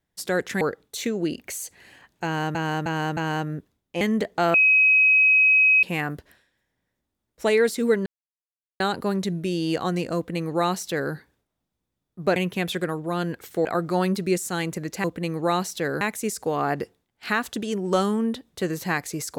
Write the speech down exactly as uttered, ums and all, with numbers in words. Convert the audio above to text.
start training for two weeks. Um, um, um, end of camp, players who were not going to be on the opening roster, but training camps are going to run for, are going to be assigned to the ta- opening roster. Taxi squad have to be loaned to the taxi squad.